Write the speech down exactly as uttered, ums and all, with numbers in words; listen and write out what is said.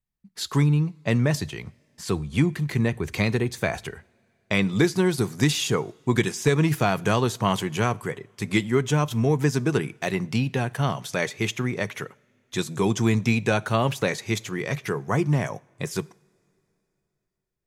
screening, and messaging so you can connect with candidates faster. And listeners of this show will get a seventy-five dollars sponsored job credit to get your jobs more visibility at Indeed.com slash History Extra. Just go to Indeed.com slash History Extra right now and support.